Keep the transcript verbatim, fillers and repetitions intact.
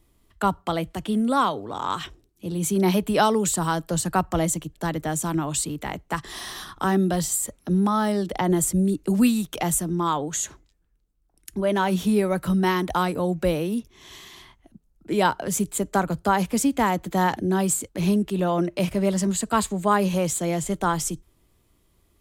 kappalettakin laulaa. Eli siinä heti alussahan tuossa kappaleissakin taidetaan sanoa siitä, että I'm as mild and as weak as a mouse. When I hear a command, I obey. Ja sitten se tarkoittaa ehkä sitä, että tämä naishenkilö on ehkä vielä semmoisessa kasvuvaiheessa ja se taas sitten